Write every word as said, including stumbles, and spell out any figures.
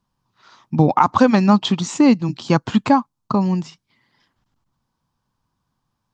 Bon, après, maintenant, tu le sais, donc il n'y a plus qu'à, comme on dit.